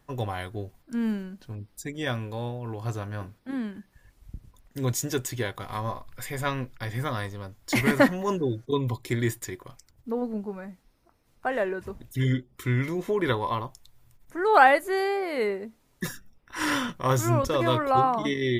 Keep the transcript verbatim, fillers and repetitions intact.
거 말고 음, 좀 특이한 걸로 하자면 음. 이건 진짜 특이할 거야. 아마 세상 아니 세상 아니지만 주변에서 한 번도 못 본 버킷리스트일 거야. 너무 궁금해. 빨리 알려줘. 블 블루홀이라고 알아? 블루 알지? 아 블루 진짜 어떻게 나 몰라? 거기